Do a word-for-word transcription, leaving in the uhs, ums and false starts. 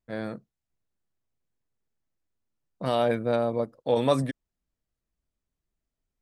Ee, Hayda bak olmaz.